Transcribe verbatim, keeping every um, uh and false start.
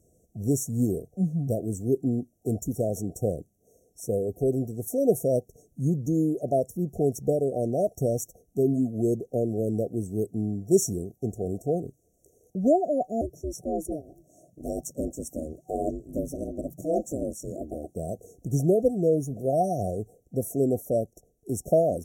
this year mm-hmm. that was written in two thousand ten. So according to the Flynn effect, you do about three points better on that test than you would on one that was written this year in twenty twenty. Where are our key scores now? That's interesting. Um, there's a little bit of controversy about that because nobody knows why the Flynn effect is caused.